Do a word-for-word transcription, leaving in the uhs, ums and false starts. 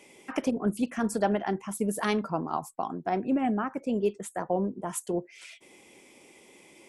Marketing und wie kannst du damit ein passives Einkommen aufbauen? Beim E-Mail-Marketing geht es darum, dass du